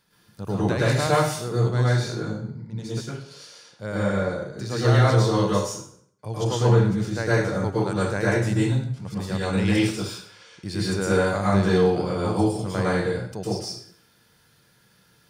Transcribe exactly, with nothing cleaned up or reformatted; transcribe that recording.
Rob Dijkstra, onderwijsminister. Uh, het is al jaren zo dat hogescholen en universiteiten aan populariteit winnen. Vanaf de jaren negentig is het uh, aandeel uh, hoogopgeleide tot